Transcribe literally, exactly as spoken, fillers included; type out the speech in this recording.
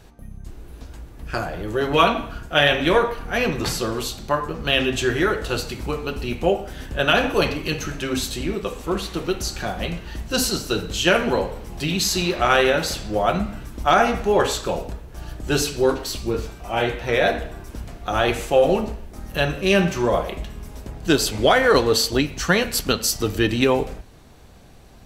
Hi everyone, I am York. I am the Service Department Manager here at Test Equipment Depot, and I'm going to introduce to you the first of its kind. This is the General D C I S one Eye Borescope. This works with iPad, iPhone, and Android. This wirelessly transmits the video